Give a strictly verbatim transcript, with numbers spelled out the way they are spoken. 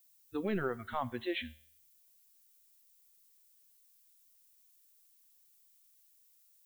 The winner of a competition.